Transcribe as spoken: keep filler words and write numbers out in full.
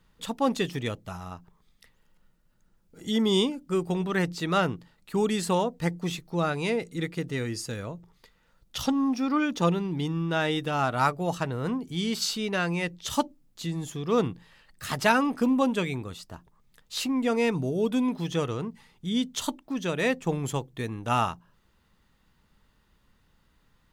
첫 번째 줄이었다. 이미 그 공부를 했지만 교리서 백구십구 항에 이렇게 되어 있어요. 천주를 저는 믿나이다라고 하는 이 신앙의 첫 진술은 가장 근본적인 것이다. 신경의 모든 구절은 이 첫 구절에 종속된다.